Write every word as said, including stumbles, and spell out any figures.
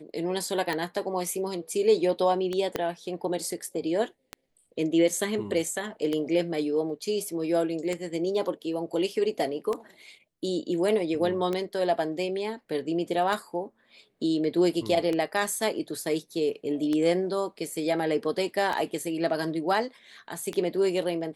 en una sola canasta, como decimos en Chile. Yo toda mi vida trabajé en comercio exterior, en diversas empresas. El inglés me ayudó muchísimo. Yo hablo inglés desde niña porque iba a un colegio británico. Y, y bueno, llegó el momento de la pandemia, perdí mi trabajo y me tuve que quedar en la casa, y tú sabes que el dividendo que se llama la hipoteca hay que seguirla pagando igual, así que me tuve que reinventar